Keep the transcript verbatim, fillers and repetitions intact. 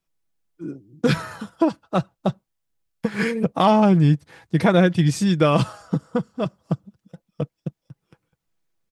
啊，你你看的还挺细的。